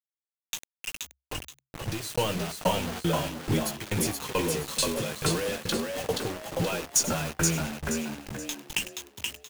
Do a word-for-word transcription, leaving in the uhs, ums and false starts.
This one is on like with plenty colors, like red, purple, white, green.